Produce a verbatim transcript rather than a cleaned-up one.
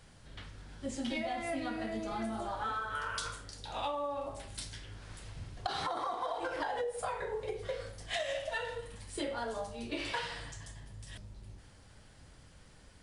This is the Yay. best thing I've ever done in my life. Oh. Oh my god, it's so weird. Sim, I love you.